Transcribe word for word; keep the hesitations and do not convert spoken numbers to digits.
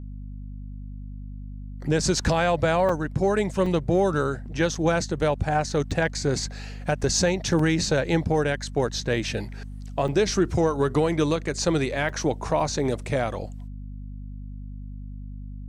This is Kyle Bauer reporting from the border just west of El Paso, Texas, at the Saint Teresa Import-Export Station. On this report, we're going to look at some of the actual crossing of cattle.